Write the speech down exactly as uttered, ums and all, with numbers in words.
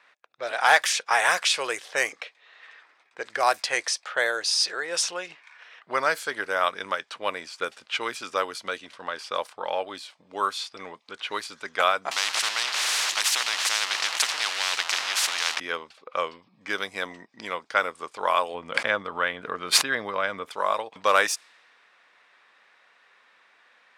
But I actually think that God takes prayers seriously. When I figured out in my twenties that the choices I was making for myself were always worse than the choices that God made for me, I started kind of, it took me a while to get used to the idea of, of giving him, you know, kind of the throttle and the, and the reins, or the steering wheel and the throttle. But I